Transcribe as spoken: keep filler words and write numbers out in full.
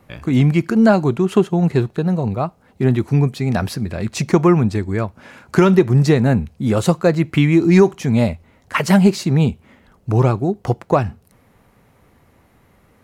네. 그 임기 끝나고도 소송은 계속되는 건가? 이런 이제 궁금증이 남습니다. 지켜볼 문제고요. 그런데 문제는 이 여섯 가지 비위 의혹 중에 가장 핵심이 뭐라고? 법관.